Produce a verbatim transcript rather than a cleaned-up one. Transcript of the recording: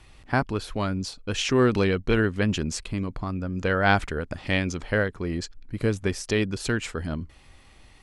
Hapless ones, assuredly a bitter vengeance came upon them thereafter at the hands of Heracles, because they stayed the search for him.